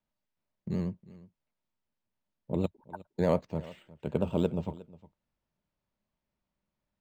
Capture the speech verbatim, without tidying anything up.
امم والله، الدنيا اكتر. انت كده خلتنا افكر.